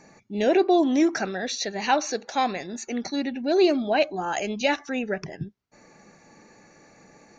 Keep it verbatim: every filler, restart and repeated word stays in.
Notable newcomers to the House of Commons included William Whitelaw and Geoffrey Rippon.